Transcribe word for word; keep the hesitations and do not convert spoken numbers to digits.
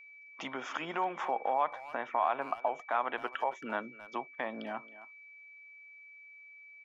Die Befriedung vor Ort sei vor allem Aufgabe der Betroffenen, so Peña.